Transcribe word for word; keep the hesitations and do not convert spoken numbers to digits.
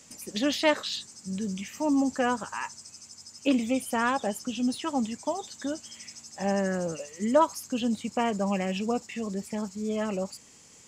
je cherche de, du fond de mon cœur à élever ça parce que je me suis rendu compte que euh, lorsque je ne suis pas dans la joie pure de servir, lorsque